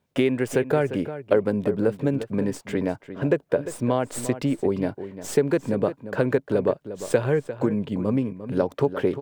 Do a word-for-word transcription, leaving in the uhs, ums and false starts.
ꯀꯦꯟꯗ꯭ꯔ ꯁꯔꯀꯥꯔꯒꯤ urban development ꯃꯤꯅꯤꯁꯇ꯭ꯔꯤꯅ ꯍꯟꯗꯛꯇ ꯁ꯭ꯃꯥꯔꯠ ꯁꯤꯇꯤ ꯑꯣꯏꯅ ꯁꯦꯝꯒꯠꯅꯕ ꯈꯟꯒꯠꯂꯕ ꯁꯍꯔ ꯀꯨꯟꯒꯤ ꯃꯃꯤꯡ ꯂꯥꯎꯊꯣꯛꯈ꯭ꯔꯦ꯫